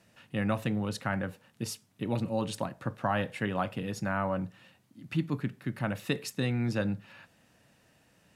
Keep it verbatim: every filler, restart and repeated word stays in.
You know, nothing was kind of this, it wasn't all just like proprietary like it is now, and people could, could kind of fix things. And